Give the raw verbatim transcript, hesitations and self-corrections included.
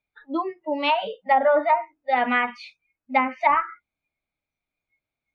d'un pomell de roses de maig, de sa